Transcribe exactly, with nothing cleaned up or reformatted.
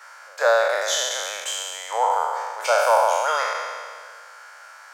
uh, student in New York, which I thought was really